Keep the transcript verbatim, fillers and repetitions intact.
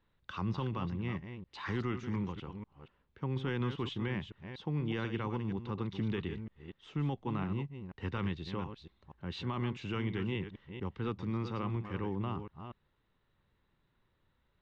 감성 반응에 자유를 주는 거죠. 평소에는 소심해 속 이야기라고는 못하던 김대리, 술 먹고 나니 대담해지죠. 심하면 주정이 되니 옆에서 듣는 사람은 괴로우나